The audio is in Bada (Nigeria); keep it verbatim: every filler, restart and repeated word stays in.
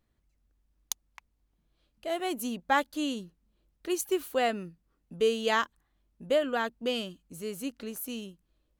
Kebeji paki Kristi fuem beya beluakpen Jésus Christ